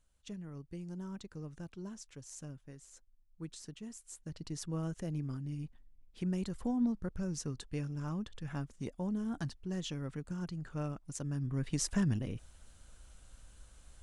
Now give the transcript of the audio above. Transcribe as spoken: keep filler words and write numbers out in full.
General being an article of that lustrous surface, which suggests that it is worth any money, he made a formal proposal to be allowed to have the honour and pleasure of regarding her as a member of his family.